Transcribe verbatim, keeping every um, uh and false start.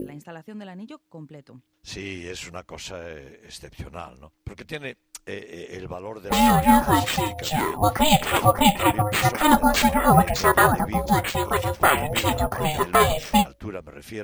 la instalación del anillo completo. Sí, es una cosa eh, excepcional, ¿no? Porque tiene eh, el valor de la justificación. Altura me refiero.